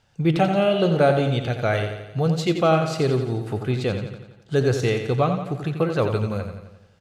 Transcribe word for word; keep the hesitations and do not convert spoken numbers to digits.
बिथाङा लोंग्रा दैनि थाखाय मन्चिप्पा चेरुवु फुख्रिजों लोगोसे गोबां फुख्रिफोर जावदोंमोन।